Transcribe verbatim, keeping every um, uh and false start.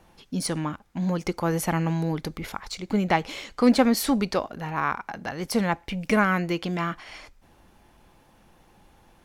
insomma molte cose saranno molto più facili. Quindi dai, cominciamo subito dalla, dalla lezione la più grande che mi ha